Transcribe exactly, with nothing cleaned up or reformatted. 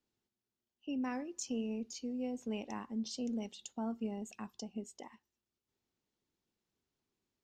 He married Tiu two years later and she lived twelve years after his death.